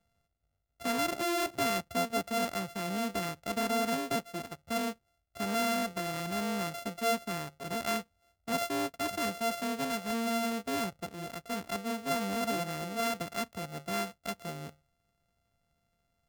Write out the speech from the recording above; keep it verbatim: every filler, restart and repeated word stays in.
Kamar dai yadda tabbatar amfani da ƙadarorin da ke akwai kamar bayanan masu jefa ƙuri'a, wasu ƙasashe sun gina hanyoyin biyan kuɗi a kan abubuwan more rayuwa da aka riga aka yi.